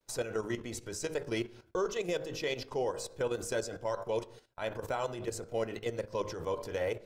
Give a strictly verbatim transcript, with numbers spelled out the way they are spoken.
Senator Riepe specifically, urging him to change course. Pillen says in part, quote, I am profoundly disappointed in the cloture vote today.